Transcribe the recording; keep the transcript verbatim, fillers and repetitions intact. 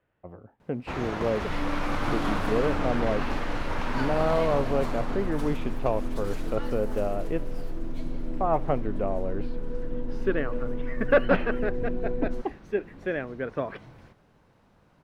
of her. And she was like, did you get it? I'm like, no. I was like, I figured we should talk first. I said, uh, it's five hundred dollars. Sit down, honey. sit, sit down, we've got to talk.